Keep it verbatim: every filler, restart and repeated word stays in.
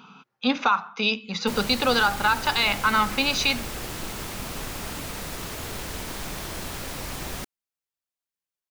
Infatti, il sottotitolo della traccia è "An Unfinished